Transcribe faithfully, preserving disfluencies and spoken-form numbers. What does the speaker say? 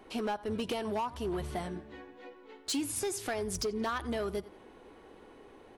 came up and began walking with them. Jesus' friends did not know that